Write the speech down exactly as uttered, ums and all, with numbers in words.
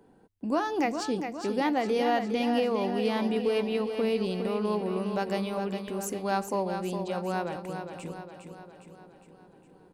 Ggwanga ki Uganda lyebadde ng'ewa obuyambi bw'ebyokwerinda olw'obulumbaganyi obulituusibwako obubinja bw'abatujju?